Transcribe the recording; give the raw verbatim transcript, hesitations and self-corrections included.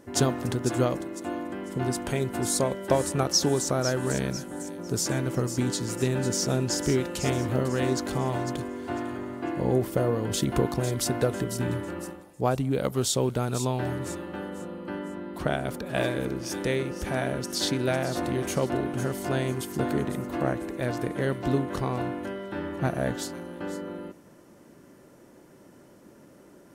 Jump into the drought. From this painful salt, thoughts not suicide I ran. The sand of her beaches, then the sun spirit came, her rays calmed. O Pharaoh, she proclaimed seductively, why do you ever so dine alone? Craft as day passed, she laughed, ear troubled, her flames flickered and cracked as the air blew calm. I asked,